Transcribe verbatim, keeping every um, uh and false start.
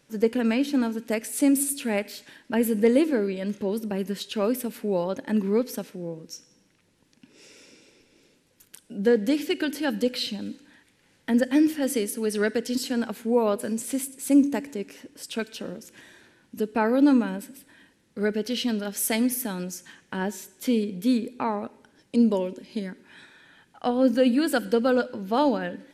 The declamation of the text seems stretched by the delivery imposed by the choice of words and groups of words. The difficulty of diction and the emphasis with repetition of words and syntactic structures, the paronomous repetition of same sounds as T, D, R in bold here, or the use of double vowel